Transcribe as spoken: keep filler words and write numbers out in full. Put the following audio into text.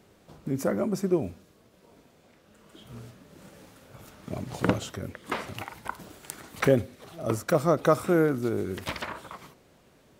נמצא גם בסידור. גם בחורש, כן. כן, אז ככה, כך זה...